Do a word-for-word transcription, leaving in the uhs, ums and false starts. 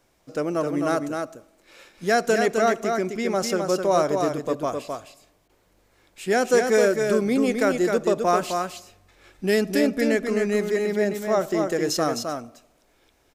Săptămâna luminată. Iată-ne practic în prima sărbătoare de după Paști. Și iată că duminica de după Paști ne întâmpină cu un eveniment foarte interesant.